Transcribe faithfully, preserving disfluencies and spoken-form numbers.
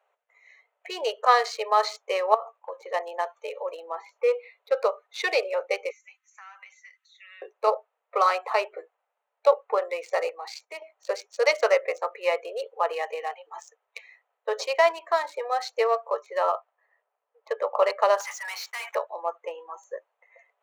P に関しましてはこちらになっておりまして、ちょっと種類によってですね、サービス種とブラインドタイプと分類されまして、そしてそれぞれ別の ピーアイディー に割り当てられます。違いに関しましてはこちら、ちょっとこれから説明したいと思っています。